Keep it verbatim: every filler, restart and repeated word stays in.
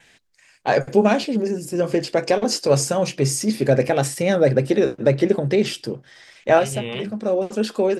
Ah, Por mais que as músicas sejam feitas para aquela situação específica, daquela cena, da- daquele, daquele contexto, elas se Uhum. aplicam para outras coisas